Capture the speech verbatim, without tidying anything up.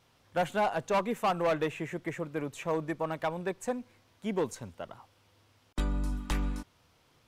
রাশনা, Toggi fun ওয়ার্ল্ডে শিশু কিশোরদের উৎসাহ উদ্দীপনা কেমন দেখছেন, কি বলছেন তারা?